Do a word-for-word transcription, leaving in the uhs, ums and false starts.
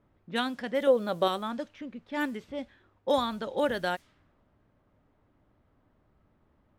Can Kaderoğlu'na bağlandık çünkü kendisi o anda orada.